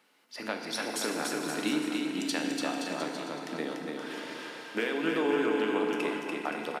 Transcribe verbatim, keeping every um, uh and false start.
생각이 목소리 나는 분들이 있지 않을까 생각이 드네요. 네, 오늘도 여러분들과 함께 많이 더